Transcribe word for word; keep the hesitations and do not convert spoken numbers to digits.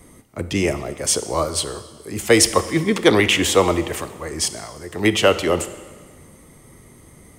a D M, I guess it was, or Facebook. People can reach you so many different ways now. They can reach out to you on